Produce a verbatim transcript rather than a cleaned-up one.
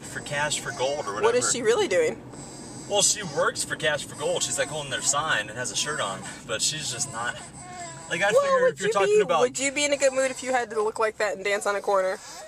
For Cash for Gold or whatever. What is she really doing? Well, she works for Cash for Gold. She's like holding their sign and has a shirt on, but she's just not. Like I well, figure if you're you talking be, about. Would you be in a good mood if you had to look like that and dance on a corner?